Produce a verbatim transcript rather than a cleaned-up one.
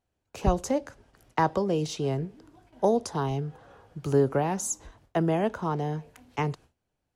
Celtic, Appalachian, Old Time, Bluegrass, Americana, and